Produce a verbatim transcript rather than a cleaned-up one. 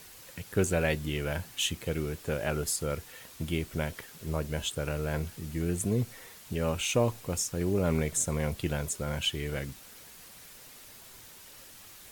közel egy éve sikerült először gépnek nagymester ellen győzni. Ugye a sakk, azt, ha jól emlékszem, olyan kilencvenes évek.